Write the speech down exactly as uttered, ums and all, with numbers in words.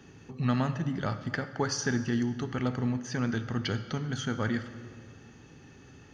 Un amante di grafica può essere di aiuto per la promozione del progetto nelle sue varie fasi.